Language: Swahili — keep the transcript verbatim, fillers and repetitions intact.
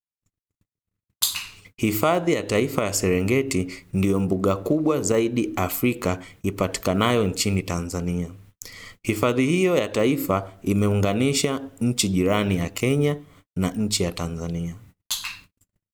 Hifadhi ya Taifa ya Serengeti ndiyo mbuga kubwa zaidi Afrika ipatikanayo nchini Tanzania. Hifadhi hiyo ya taifa imeunganisha nchi jirani ya Kenya na nchi ya Tanzania.